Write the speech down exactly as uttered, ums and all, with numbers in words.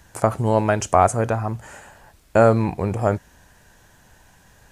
einfach nur meinen Spaß heute haben ähm, und heute